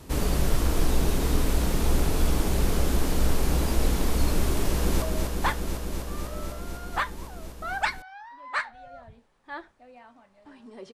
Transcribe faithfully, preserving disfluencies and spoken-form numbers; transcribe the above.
Hả? Dao dao hồi